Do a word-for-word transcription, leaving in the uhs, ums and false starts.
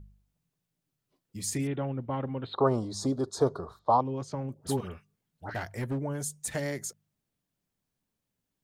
You see it on the bottom of the screen. You see the ticker. Follow us on Twitter. I got everyone's tags